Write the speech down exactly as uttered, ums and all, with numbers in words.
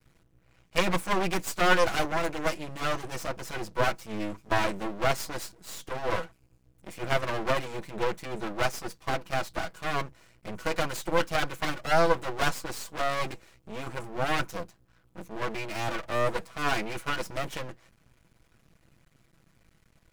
Hey, before we get started, I wanted to let you know that this episode is brought to you by The Restless Store. If you haven't already, you can go to the restless podcast dot com and click on the store tab to find all of the Restless swag you have wanted, with more being added all the time. You've heard us mention